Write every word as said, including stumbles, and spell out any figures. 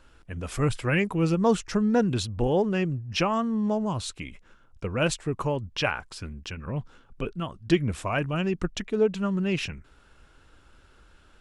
In the first rank was a most tremendous bull named John Moloski. The rest were called Jacks in general, but not dignified by any particular denomination.